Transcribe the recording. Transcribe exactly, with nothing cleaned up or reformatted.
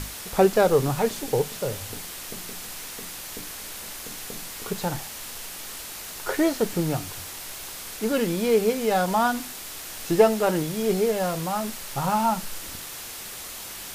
팔자로는 할 수가 없어요. 그렇잖아요. 그래서 중요한 거예요. 이걸 이해해야만, 지장간을 이해해야만, 아,